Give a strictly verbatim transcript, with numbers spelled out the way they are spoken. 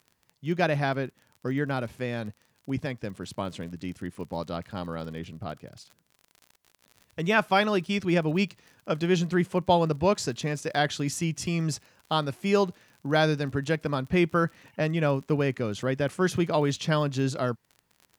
You got to have it, or you're not a fan. We thank them for sponsoring the D three football dot com Around the Nation podcast. And yeah, finally, Keith, we have a week of Division three football in the books, a chance to actually see teams on the field rather than project them on paper. And, you know, the way it goes, right? That first week always challenges our